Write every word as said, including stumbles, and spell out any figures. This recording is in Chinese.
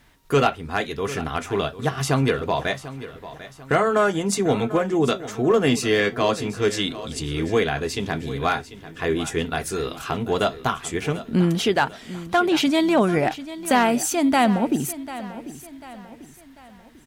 各大品牌也都是拿出了压箱底儿的宝贝。然而呢，引起我们关注的除了那些高新科技以及未来的新产品以外，还有一群来自韩国的大学生。嗯，是的，当地时间六日，在现代摩比